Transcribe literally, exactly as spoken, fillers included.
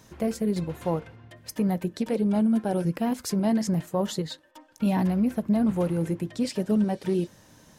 τέσσερις μποφόρ. Στην Αττική περιμένουμε παροδικά αυξημένες νεφώσεις. Οι άνεμοι θα πνέουν βορειοδυτική σχεδόν μέτρη.